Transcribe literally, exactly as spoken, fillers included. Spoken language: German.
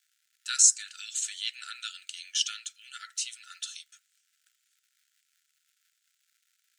Das gilt auch für jeden anderen Gegenstand ohne aktiven Antrieb.